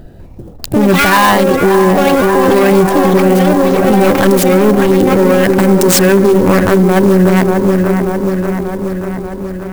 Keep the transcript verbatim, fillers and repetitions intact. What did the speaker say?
bad or, or anything, or, you know, unworthy or undeserving or unloving.